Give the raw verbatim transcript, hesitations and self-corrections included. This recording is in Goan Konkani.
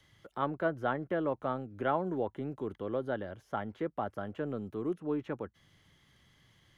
आमकां जाणट्या लोकांक ग्रावंड वॉकिंग करतलो जाल्यार सांजचें पांचांच्या नंतरूच वयचें पडटा.